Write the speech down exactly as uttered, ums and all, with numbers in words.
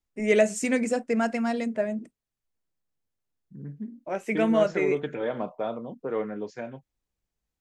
Y el asesino quizás te mate más lentamente. Ujú. O así Sí, no como es seguro te... que te vaya a matar, ¿no? Pero en el océano.